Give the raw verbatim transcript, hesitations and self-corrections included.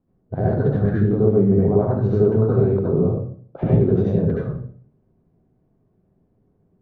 莱克城是一个位于美国阿肯色州克雷格黑德县的城。